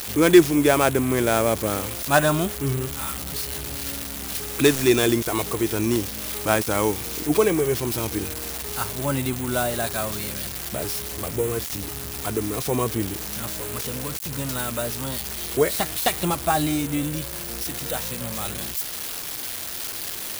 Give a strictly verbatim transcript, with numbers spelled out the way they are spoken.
Rendez-vous m'gay madame moi là papa. Madame Mhm. Leslie dans ligne ça m'a compétent ni. Bah ça oh. Vous connaissez moi mes femmes ça en pile. Ah, vous connaissez des boules là et la caroye men. Bah ma bon merci. Madame moi forme en pile. En forme. Moi j'aime petit gain là base moi. Ouais. Chaque chaque m'a parlé de lui, c'est tout à fait normal.